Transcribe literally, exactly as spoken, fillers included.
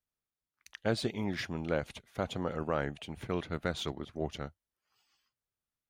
As the Englishmen left, Fatima arrived and filled her vessel with water.